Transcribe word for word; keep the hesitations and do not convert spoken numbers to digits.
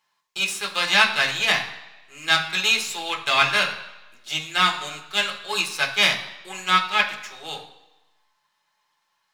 इस वजह करिए नकली सौ डॉलर जिन्ना मुमकिन हो सके उन्ना घट छुओ।